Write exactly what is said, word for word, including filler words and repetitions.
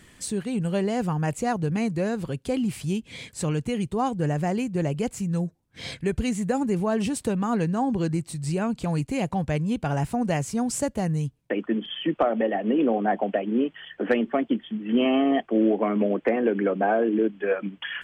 assurer une relève en matière de main-d'œuvre qualifiée sur le territoire de la vallée de la Gatineau. Le président dévoile justement le nombre d'étudiants qui ont été accompagnés par la Fondation cette année. Ça a été une super belle année. Là, on a accompagné vingt-cinq étudiants pour un montant là, global là, de